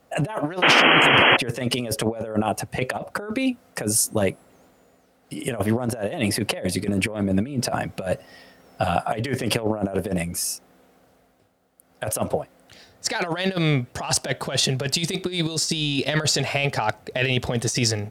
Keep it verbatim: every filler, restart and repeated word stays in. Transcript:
that really shouldn't impact your thinking as to whether or not to pick up Kirby, because, like, you know, if he runs out of innings, who cares? You can enjoy him in the meantime. But uh, I do think he'll run out of innings at some point. Scott, a random prospect question, but do you think we will see Emerson Hancock at any point this season?